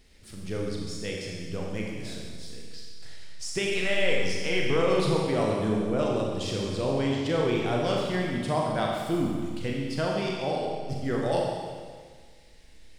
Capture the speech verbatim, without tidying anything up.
from Joey's mistakes and you don't make any mistakes. Steak and eggs. Hey bros, hope y'all are doing well. Love the show as always. Joey, I love hearing you talk about food. Can you tell me all your all